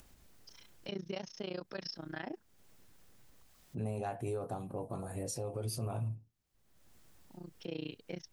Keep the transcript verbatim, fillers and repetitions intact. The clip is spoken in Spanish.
¿Es de aseo personal? Negativo tampoco, no es deseo personal. Ok, ¿es